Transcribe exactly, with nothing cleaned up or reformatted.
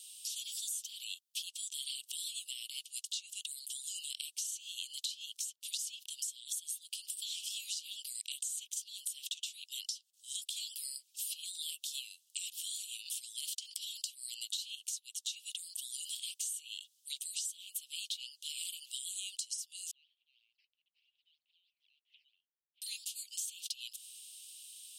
Clinical study. People that had volume added with Juvederm Voluma X C in the cheeks perceived themselves as looking five years younger at six months after treatment. Look younger, feel like you. Add volume for lift and contour in the cheeks with Juvederm Voluma X C. Reverse signs of aging by adding volume to smooth. For important safety and